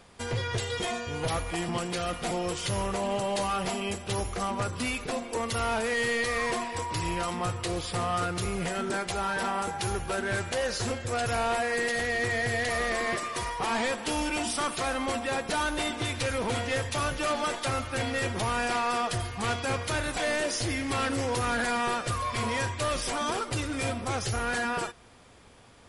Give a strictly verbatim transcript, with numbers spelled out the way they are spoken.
वाकी मञा थो सुणो आहीं तोखां वधीक कोन आहे नियम तो सानीह लगाया दिल बर बेसुपर आहे आहे दूर सफर मुझा जानी जिगर हुजे पांजो वतन ते निभाया मां त परदेसी माण्हू आहियां कीअं तो सां दिल फसाया।